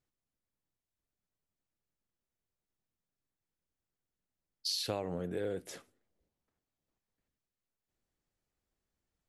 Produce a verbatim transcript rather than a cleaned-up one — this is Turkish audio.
Sarmaydı, evet.